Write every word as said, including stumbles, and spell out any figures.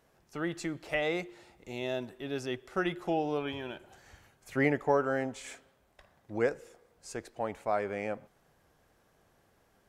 thirty-two K, and it is a pretty cool little unit. Three and a quarter inch width, six point five amp.